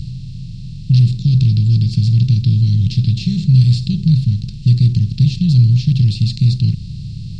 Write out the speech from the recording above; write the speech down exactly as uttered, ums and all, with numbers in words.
Вже вкотре доводиться звертати увагу читачів на істотний факт, який практично замовчують російські історики.